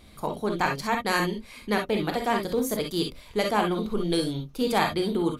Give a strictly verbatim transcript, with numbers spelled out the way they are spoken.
ของคนต่างชาตินั้นนับเป็นมาตรการกระตุ้นเศรษฐกิจและการลงทุนหนึ่งที่จะดึงดูด